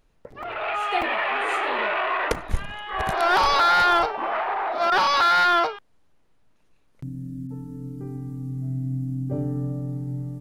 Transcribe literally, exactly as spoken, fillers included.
Stay there. Stay there.